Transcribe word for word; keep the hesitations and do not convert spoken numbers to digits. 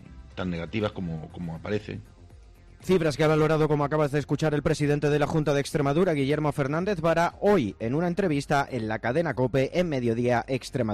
tan negativas como, como aparecen. Cifras que ha valorado, como acabas de escuchar, el presidente de la Junta de Extremadura, Guillermo Fernández Vara, hoy en una entrevista en la cadena COPE en Mediodía Extremadura.